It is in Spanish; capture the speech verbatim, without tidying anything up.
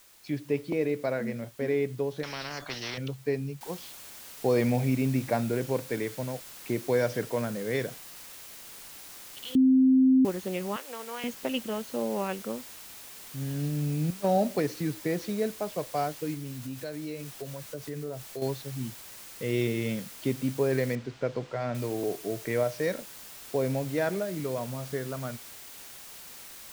Si usted quiere, para que no espere dos semanas a que lleguen los técnicos, podemos ir indicándole por teléfono qué puede hacer con la nevera. Bueno, señor Juan, ¿no, no es peligroso o algo? Mm, no, pues si usted sigue el paso a paso y me indica bien cómo está haciendo las cosas y eh, qué tipo de elemento está tocando o, o qué va a hacer, podemos guiarla y lo vamos a hacer la manera